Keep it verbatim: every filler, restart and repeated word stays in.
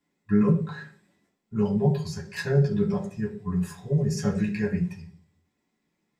Bloch leur montre sa crainte de partir pour le front et sa vulgarité.